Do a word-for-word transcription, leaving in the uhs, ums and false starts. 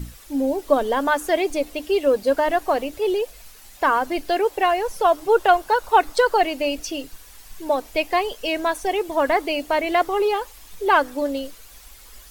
ମୁଁ ଗଲା ମାସରେ ଯେତିକି ରୋଜଗାର କରିଥିଲି ତା ଭିତରୁ ପ୍ରାୟ ସବୁ ଟଙ୍କା ଖର୍ଚ୍ଚ କରିଦେଇଛି। ମତେ କାଇଁ ଏ ମାସରେ ଭଡ଼ା ଦେଇପାରିଲା ଭଳିଆ ଲାଗୁନି।